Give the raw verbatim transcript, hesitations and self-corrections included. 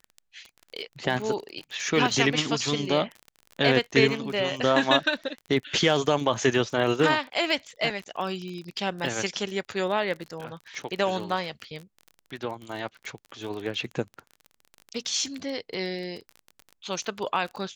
E, Yani Bu şöyle haşlanmış dilimin ucunda, fasulye. evet Evet dilimin benim de. ucunda ama e, piyazdan bahsediyorsun herhalde değil mi? Ha, evet Heh, evet. Ay mükemmel. Evet. Sirkeli yapıyorlar ya bir de Ya, onu. çok Bir de güzel ondan olur. yapayım. Bir de ondan yap. Çok güzel olur gerçekten. Peki şimdi e, sonuçta bu alkol